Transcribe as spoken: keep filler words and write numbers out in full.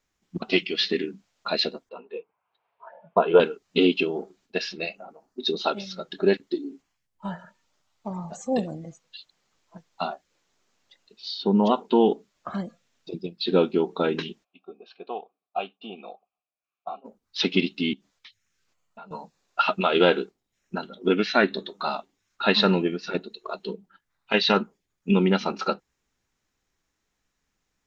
まあ、提供している会社だったんで、まあ、いわゆる営業ですね。あの、うちのサービス使ってくれっていう。はい。ああ、そうなんです。はい。はい。その後、はい。全然違う業界に行くんですけど、アイティー の、あの、セキュリティ、あの、はまあ、いわゆる、なんだろう、ウェブサイトとか、会社のウェブサイトとか、あと、会社の皆さん使って